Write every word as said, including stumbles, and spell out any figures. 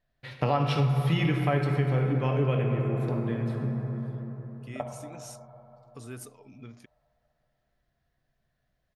Da waren schon viele Fights auf jeden Fall über, über dem Niveau von denen. Okay, das Ding ist, also jetzt,